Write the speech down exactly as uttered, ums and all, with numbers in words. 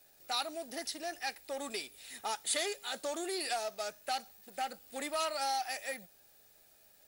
তার মধ্যে ছিলেন এক তরুণী। সেই তরুণী তার তার পরিবার